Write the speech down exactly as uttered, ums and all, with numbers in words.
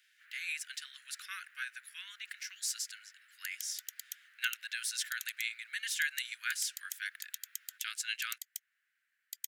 days until it was caught by the quality control systems in place. None of the doses currently being administered in the U S were affected. Johnson and Johnson